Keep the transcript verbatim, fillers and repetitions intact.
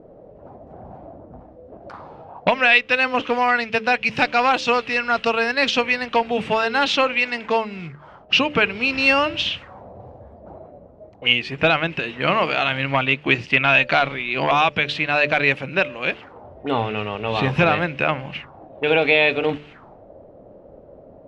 Hombre, ahí tenemos cómo van a intentar quizá acabar. Solo tienen una torre de Nexo. Vienen con bufo de Nashor. Vienen con Super Minions. Y sinceramente, yo no veo ahora mismo a Liquid llena de carry o a Apex sin de carry defenderlo, ¿eh? No, no, no, no va. Sinceramente, vamos. Yo creo que con un